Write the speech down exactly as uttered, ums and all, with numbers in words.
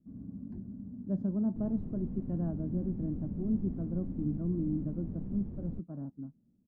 La segona part es qualificarà de zero a trenta punts i caldrà obtindre un mínim de dotze punts per a superar-la.